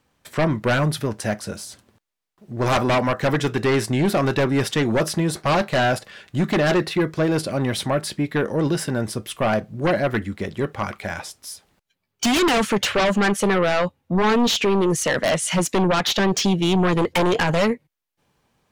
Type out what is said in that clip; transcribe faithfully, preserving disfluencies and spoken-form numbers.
from Brownsville, Texas. We'll have a lot more coverage of the day's news on the W S J What's News podcast. You can add it to your playlist on your smart speaker or listen and subscribe wherever you get your podcasts. Do you know for twelve months in a row, one streaming service has been watched on T V more than any other?